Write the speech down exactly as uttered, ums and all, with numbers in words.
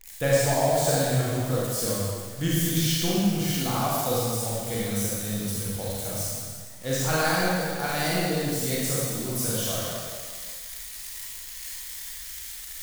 Das war auch seine Evakuation. Wie viele Stunden Schlaf das uns abgehen seitdem uns mit dem Podcast. Es ist allein, allein wenn es jetzt auf die Uhrzeit schaut.